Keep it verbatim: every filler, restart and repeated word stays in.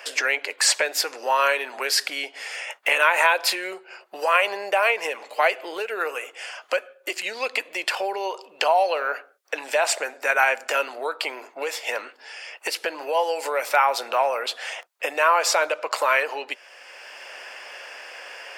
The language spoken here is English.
drink expensive wine and whiskey, and I had to wine and dine him, quite literally. But if you look at the total dollar investment that I've done working with him, it's been well over a thousand dollars. And now I signed up a client who will be